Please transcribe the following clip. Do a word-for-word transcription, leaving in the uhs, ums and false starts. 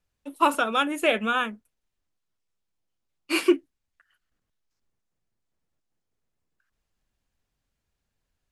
ความสามารถพิเศษมาก